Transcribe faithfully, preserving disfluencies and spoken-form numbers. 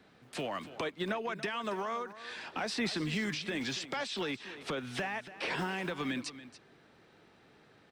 for him. But you know what? Down the road, I see some huge things, especially for that kind of a mentality.